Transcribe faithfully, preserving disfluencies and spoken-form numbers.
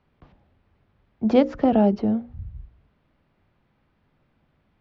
детское радио